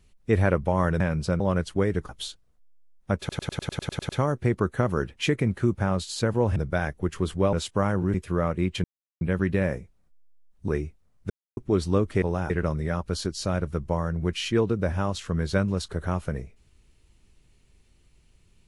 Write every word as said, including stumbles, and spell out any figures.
It had a barn and hens and on its way to cups. A tar paper covered chicken coop housed several hens in the back, which was well spry rooty throughout each and every day. Lee, the coop was located on the opposite side of the barn, which shielded the house from his endless cacophony.